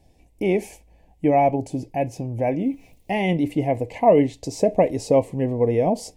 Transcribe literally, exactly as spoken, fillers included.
if you're able to add some value, and if you have the courage to separate yourself from everybody else